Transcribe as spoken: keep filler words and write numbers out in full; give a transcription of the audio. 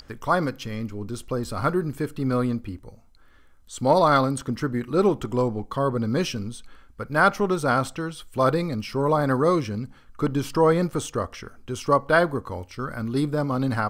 that climate change will displace one hundred fifty million people. Small islands contribute little to global carbon emissions, but natural disasters, flooding, and shoreline erosion could destroy infrastructure, disrupt agriculture, and leave them uninhabitable.